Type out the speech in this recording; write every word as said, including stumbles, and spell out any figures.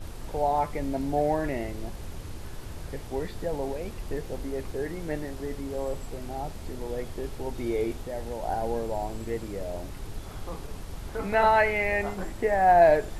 o'clock in the morning. If we're still awake, this will be a thirty minute video. If we're not still awake, this will be a several hour long video. Nyan cat!